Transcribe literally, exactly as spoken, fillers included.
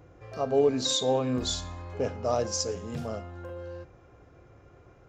amores, sonhos, verdade sem rima.